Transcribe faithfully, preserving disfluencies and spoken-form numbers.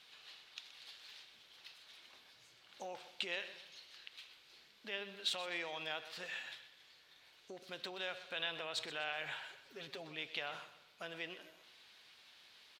Och eh, det sa ju Johnny att opmetod är öppen, ändra vaskulär, det är lite olika. Men vi,